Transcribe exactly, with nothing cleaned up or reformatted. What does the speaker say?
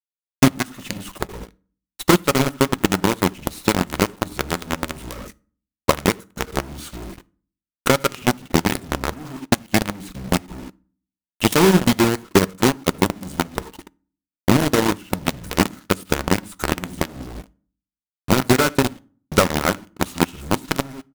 выскочили из школы. С той стороны кто-то перебросил через стену веревку с завязанными узлами. Побег готовил свой. Каторжники перелезли наружу и кинулись в мокрую. Часовой увидел их и открыл огонь из винтовки. Ему удалось убить двоих, остальные скрылись за углом. Надзиратель Давай, услышав выстрелы,